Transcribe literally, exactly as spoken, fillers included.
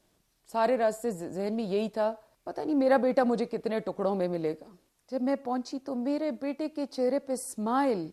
सारे रास्ते ज़हन में यही था, पता नहीं मेरा बेटा मुझे कितने टुकड़ों में मिलेगा। जब मैं पहुंची तो मेरे बेटे के चेहरे पे स्माइल